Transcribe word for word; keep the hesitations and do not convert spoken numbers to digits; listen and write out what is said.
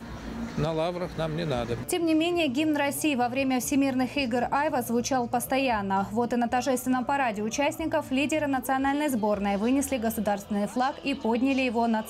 На лаврах нам не надо. Тем не менее, гимн России во время всемирных игр Айва звучал постоянно. Вот и на торжественном параде участников лидеры национальной сборной вынесли государственный флаг и подняли его над